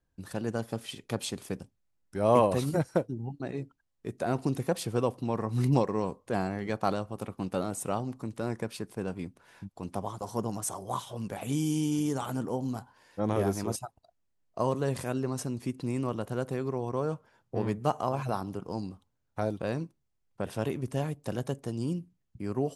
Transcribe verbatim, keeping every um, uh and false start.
نخلي ده كبش كبش الفدا. اه. التانيين اللي هم ايه، الت- انا كنت كبش فدا في مره من المرات، يعني جت عليا فتره كنت انا اسرعهم، كنت انا كبش الفدا فيهم. كنت بقعد اخدهم اسوحهم بعيد عن الامه. يا نهار يعني اسود. مثلا، اه والله يخلي مثلا في اتنين ولا تلاتة يجروا ورايا، امم. وبيتبقى واحد عند الامه. حلو. فاهم؟ فالفريق بتاعي التلاتة التانيين يروحوا